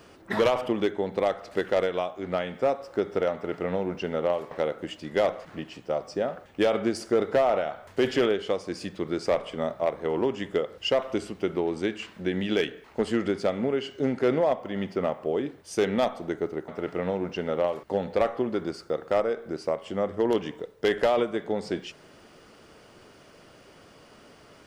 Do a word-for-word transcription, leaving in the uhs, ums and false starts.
Draftul de contract pe care l-a înaintat către antreprenorul general care a câștigat licitația, iar descărcarea pe cele șase situri de sarcină arheologică, șapte sute douăzeci de mii lei. Consiliul Județean Mureș încă nu a primit înapoi, semnat de către antreprenorul general, contractul de descărcare de sarcină arheologică. Pe cale de consecință,